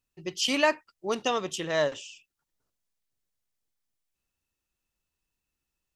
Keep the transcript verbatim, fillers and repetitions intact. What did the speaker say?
بتشيلك وانت ما بتشيلهاش.